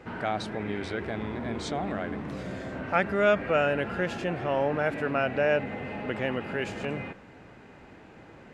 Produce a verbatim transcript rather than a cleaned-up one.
Gospel music and, and songwriting. I grew up uh, in a Christian home after my dad became a Christian.